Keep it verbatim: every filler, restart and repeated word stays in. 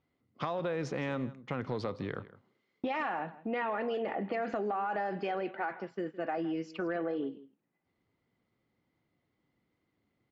holidays and trying to close out the year? Yeah, no, I mean, there's a lot of daily practices that I use to really